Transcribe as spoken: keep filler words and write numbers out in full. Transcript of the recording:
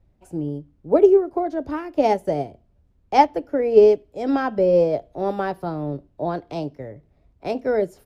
ask me, where do you record your podcast at? At the crib, in my bed, on my phone, on Anchor. Anchor is